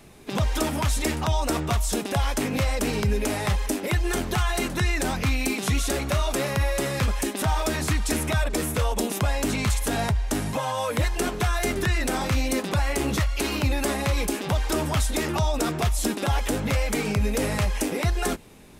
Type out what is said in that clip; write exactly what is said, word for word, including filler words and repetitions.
Bo to właśnie ona patrzy tak niewinnie. Jednak ta jedyna i dzisiaj to wiem. Całe życie skarbie z tobą spędzić chcę. Bo jedna ta jedyna i nie będzie innej. Bo to właśnie ona patrzy tak niewinnie. Jedna